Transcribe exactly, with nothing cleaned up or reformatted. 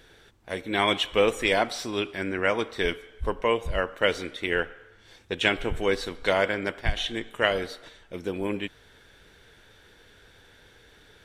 I acknowledge both the absolute and the relative, for both are present here, the gentle voice of God and the passionate cries of the wounded.